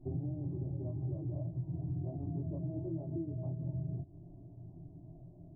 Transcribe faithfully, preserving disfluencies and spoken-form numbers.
Ini sudah siap siaga dan untuk capnya itu nanti pas